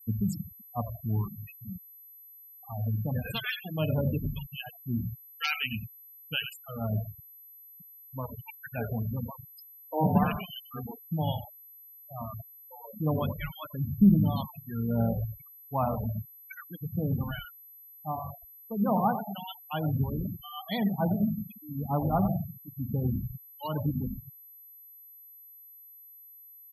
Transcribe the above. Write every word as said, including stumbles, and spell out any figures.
It is upward. Uh, I might have had difficulty actually grabbing things. All right. Mark, that one. No mark. Oh, mark. Small. Uh, you don't want you don't want them shooting off your uh, wild ones. Get the pulling around. Uh, but no, I you know, I enjoy it, uh, and I think I I would say a lot of people.